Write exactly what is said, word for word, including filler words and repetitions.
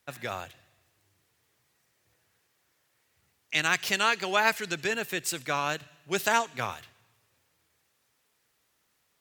of God. And I cannot go after the benefits of God without God.